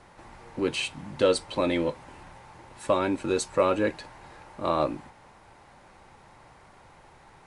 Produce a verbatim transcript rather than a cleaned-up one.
which does plenty fine for this project. Um,